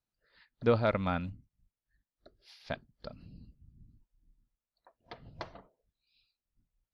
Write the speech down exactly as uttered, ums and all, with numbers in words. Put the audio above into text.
Då har man femton.